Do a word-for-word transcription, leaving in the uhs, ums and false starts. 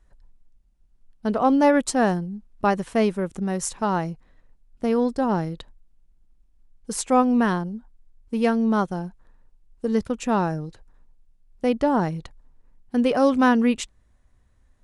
And on their return, by the favour of the Most High, they all died. The strong man, the young mother, the little child, they died, and the old man reached